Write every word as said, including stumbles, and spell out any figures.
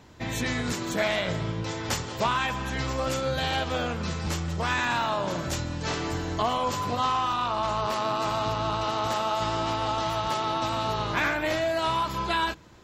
two, ten, five to eleven, twelve o'clock.